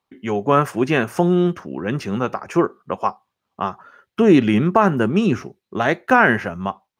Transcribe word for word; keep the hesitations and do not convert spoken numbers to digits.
有关福建风土人情的打趣儿的话啊，对林办的秘书来干什么